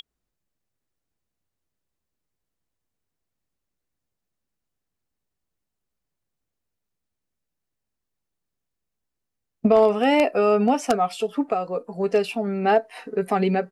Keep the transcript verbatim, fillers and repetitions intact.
Bah, en vrai, heu, moi ça marche surtout par, heu, rotation de map, enfin les maps